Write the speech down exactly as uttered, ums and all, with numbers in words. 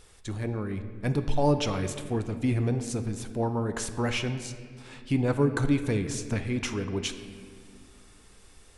to Henry and apologized for the vehemence of his former expressions. He never could efface the hatred which